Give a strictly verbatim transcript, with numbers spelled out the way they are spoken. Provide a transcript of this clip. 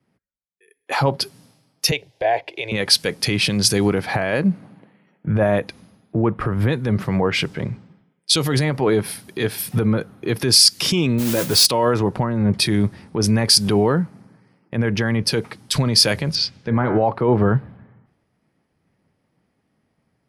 helped take back any expectations they would have had that would prevent them from worshiping. So, for example, if if the if this king that the stars were pointing them to was next door, and their journey took twenty seconds, they might walk over